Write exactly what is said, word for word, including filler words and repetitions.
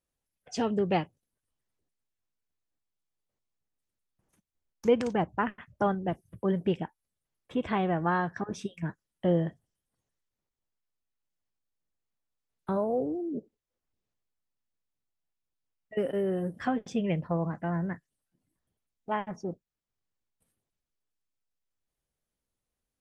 ชอบดูแบบได้ดูแบบปะตอนแบบโอลิมปิกอะที่ไทยแบบว่าเข้าชิงอะเออเอาเออเออเข้าชิงเหรียญทองอะตอนนั้นอะล่าสุด